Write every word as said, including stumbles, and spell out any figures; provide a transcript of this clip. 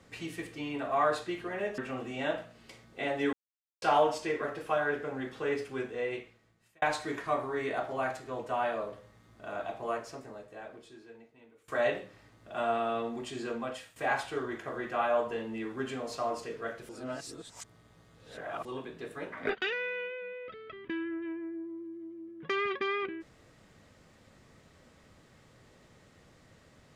P fifteen R speaker in it, the original of the amp, and the solid state rectifier has been replaced with a fast recovery epileptical diode, uh, epilect, something like that, which is a nickname of Fred, um, which is a much faster recovery diode than the original solid state rectifier. A little bit different.